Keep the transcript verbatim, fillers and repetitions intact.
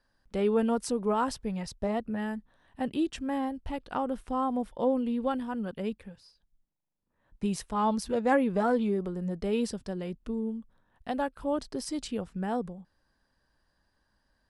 They were not so grasping as Batman, and each man pegged out a farm of only one hundred acres. These farms were very valuable in the days of the late boom, and are called the City of Melbourne.